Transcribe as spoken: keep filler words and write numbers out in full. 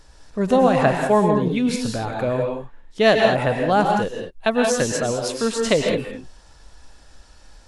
For though I had formerly used tobacco, yet I had left it ever since I was first taken.